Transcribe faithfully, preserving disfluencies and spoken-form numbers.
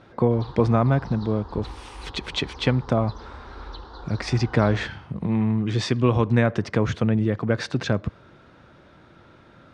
jako poznámek, nebo jako v, v, v čem ta, jak si říkáš, um, že jsi byl hodný a teďka už to není, jakoby, jak se to třeba